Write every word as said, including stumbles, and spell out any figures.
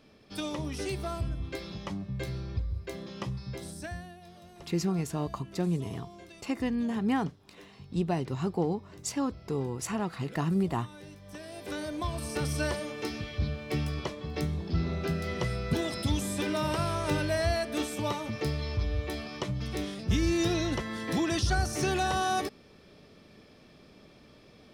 또 죄송해서 걱정이네요. 퇴근하면 이발도 하고 새 옷도 사러 갈까 합니다.